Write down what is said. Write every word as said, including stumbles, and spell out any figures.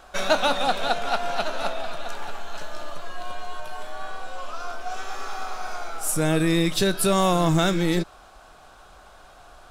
سری که تا همین